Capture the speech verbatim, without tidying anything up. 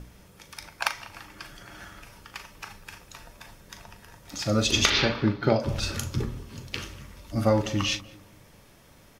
So let's just check we've got voltage